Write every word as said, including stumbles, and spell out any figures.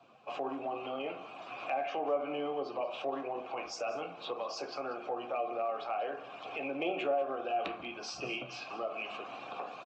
forty-one million dollars. Actual revenue was about forty-one point seven, so about six hundred forty thousand dollars higher. And the main driver of that would be the state revenue for